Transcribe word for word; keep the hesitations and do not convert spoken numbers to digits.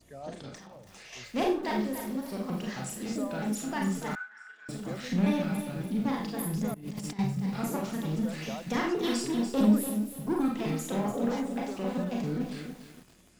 Wenn dann das Wort kommt, hast du dann Zugang schnell über etwas Passwort vergeben, dann gehst du in Google Play Store oder App Store von Apple